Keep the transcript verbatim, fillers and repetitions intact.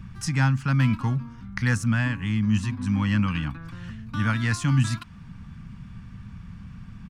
tzigane flamenco, klezmer et musique du Moyen-Orient. Les variations musicales